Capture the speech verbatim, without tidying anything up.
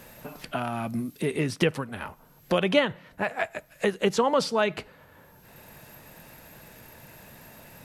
um, is different now. But again, it's almost like